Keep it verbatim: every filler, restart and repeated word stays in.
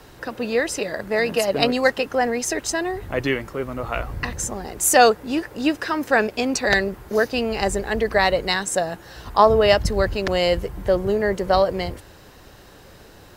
couple years here. Very it's good. And you work at Glenn Research Center? I do, in Cleveland, Ohio. Excellent. So you, you've come from intern working as an undergrad at NASA all the way up to working with the Lunar Development